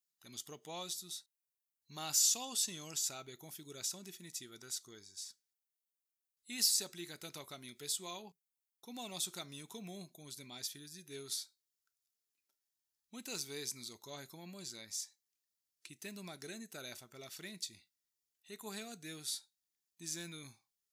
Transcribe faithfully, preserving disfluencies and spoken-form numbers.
temos propósitos, mas só o Senhor sabe a configuração definitiva das coisas. Isso se aplica tanto ao caminho pessoal, como ao nosso caminho comum com os demais filhos de Deus. Muitas vezes nos ocorre como a Moisés, que tendo uma grande tarefa pela frente, recorreu a Deus, dizendo: